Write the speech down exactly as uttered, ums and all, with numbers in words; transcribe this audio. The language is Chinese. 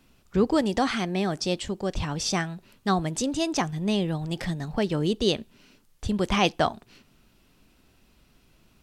如果你都还没有接触过调香，那我们今天讲的内容你可能会有一点听不太懂。